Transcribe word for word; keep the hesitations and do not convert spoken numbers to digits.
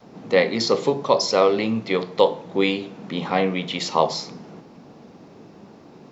There IS A Food Court Selling Deodeok Gui behind Reggie's House